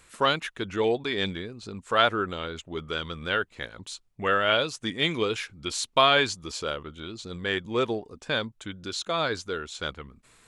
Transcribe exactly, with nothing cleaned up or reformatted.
French cajoled the Indians and fraternized with them in their camps, whereas the English despised the savages and made little attempt to disguise their sentiment.